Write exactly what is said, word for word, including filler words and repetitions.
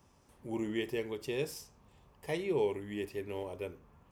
wuro wiyetego Thiés Kayor wiyeteno Adane